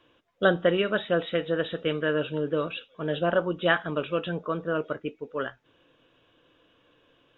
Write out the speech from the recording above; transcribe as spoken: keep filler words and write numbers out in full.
L'anterior va ser el setze de setembre de dos mil dos, on es va rebutjar amb els vots en contra del Partit Popular.